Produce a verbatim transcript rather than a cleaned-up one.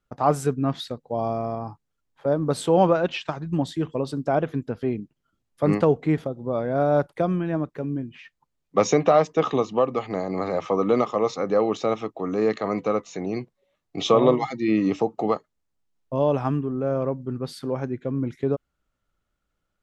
هتعذب نفسك و فاهم. بس هو ما بقتش تحديد مصير، خلاص انت عارف انت فين، فانت مم. وكيفك بقى، يا تكمل يا ما تكملش. بس انت عايز تخلص برضه، احنا يعني فاضل لنا خلاص ادي اول سنة في الكلية، كمان ثلاث سنين، ان شاء الله اه. الواحد يفكه بقى. اه الحمد لله يا رب، بس الواحد يكمل كده.